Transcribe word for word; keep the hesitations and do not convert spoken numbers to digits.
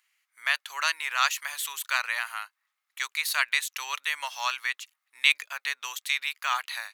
ਮੈਂ ਥੋੜ੍ਹਾ ਨਿਰਾਸ਼ ਮਹਿਸੂਸ ਕਰ ਰਿਹਾ ਹਾਂ ਕਿਉਂਕਿ ਸਾਡੇ ਸਟੋਰ ਦੇ ਮਾਹੌਲ ਵਿੱਚ ਨਿੱਘ ਅਤੇ ਦੋਸਤੀ ਦੀ ਘਾਟ ਹੈ।